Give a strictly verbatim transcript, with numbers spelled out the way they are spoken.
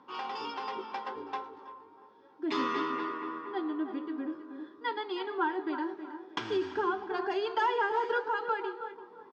ಗಜೇಂದ್ರ, ನನ್ನನ್ನು ಬಿಟ್ಟು ಬಿಡು. ನನ್ನನ್ನು ಏನು ಮಾಡಬೇಡ. ಈ ಕಾಮಗಳ ಕೈಯಿಂದ ಯಾರಾದರೂ ಕಾಪಾಡಿ.